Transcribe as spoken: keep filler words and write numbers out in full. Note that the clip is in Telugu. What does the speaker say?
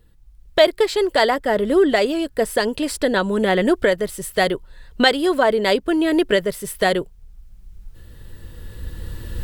పెర్కషన్ కళాకారులు లయ యొక్క సంక్లిష్ట నమూనాలను ప్రదర్శిస్తారు మరియు వారి నైపుణ్యాన్ని ప్రదర్శిస్తారు.